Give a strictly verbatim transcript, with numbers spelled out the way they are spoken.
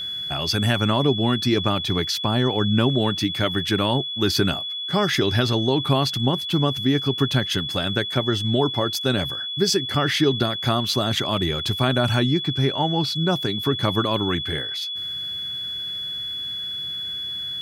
and have an auto warranty about to expire or no warranty coverage at all? Listen up. CarShield has a low-cost month-to-month vehicle protection plan that covers more parts than ever. Visit carshield.com slash audio to find out how you could pay almost nothing for covered auto repairs.